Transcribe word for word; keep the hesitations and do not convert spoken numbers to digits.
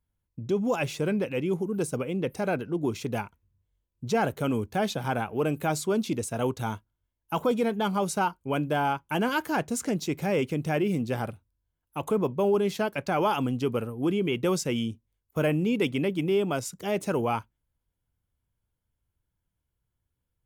dubu ashirin da ɗari hudu da saba'in da tara da ɗigo shida. Jihar Kano ta shahara wurin kasuwanci da sarauta. Akwai gidan ɗan Hausa wanda a nan aka taskance kayayyakin tarihin jihar. Akwai babban wurin shakatawa a Minjibir, wuri mai dausayi, furanni da gine-gine masu ƙayatarwa.